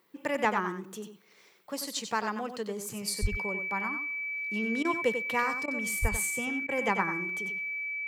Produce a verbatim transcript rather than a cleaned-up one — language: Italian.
sempre davanti. Questo ci parla molto del senso di colpa, no? Il mio peccato mi sta sempre davanti.